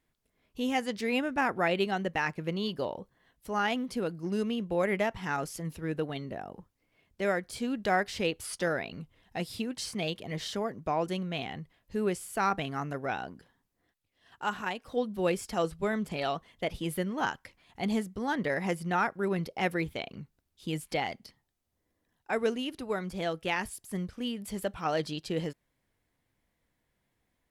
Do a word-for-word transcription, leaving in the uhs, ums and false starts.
He has a dream about riding on the back of an eagle, flying to a gloomy boarded-up house and through the window. There are two dark shapes stirring, a huge snake and a short, balding man who is sobbing on the rug. A high, cold voice tells Wormtail that he's in luck, and his blunder has not ruined everything. He is dead. A relieved Wormtail gasps and pleads his apology to his